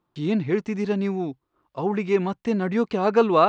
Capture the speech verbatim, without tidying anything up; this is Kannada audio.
ಏನ್ ಹೇಳ್ತಿದೀರ ನೀವು? ಅವ್ಳಿಗೆ ಮತ್ತೆ ನಡ್ಯೋಕೆ ಆಗಲ್ವಾ?